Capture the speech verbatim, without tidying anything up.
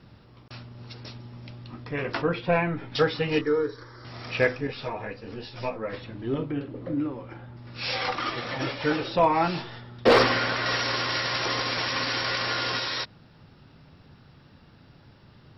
Okay, the first time, first thing you do is check your saw height. So this is about right. So be a little bit lower. Just turn the saw on.